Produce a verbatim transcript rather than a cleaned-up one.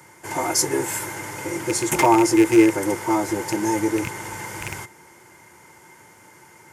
positive. Okay, this is positive here. If I go positive to negative,